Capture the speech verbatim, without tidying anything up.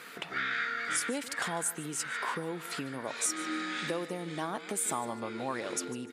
Swift calls these crow funerals, though they're not the solemn memorials we